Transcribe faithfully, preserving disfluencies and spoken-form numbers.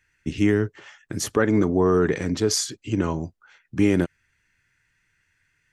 here and spreading the word and just, you know, being a